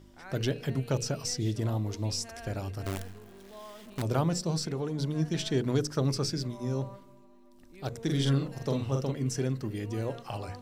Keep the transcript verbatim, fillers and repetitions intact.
Takže edukace asi jediná možnost, která tady je. Nad rámec toho si dovolím zmínit ještě jednu věc k tomu, co jsi zmínil. Activision o tomhletom incidentu věděl, ale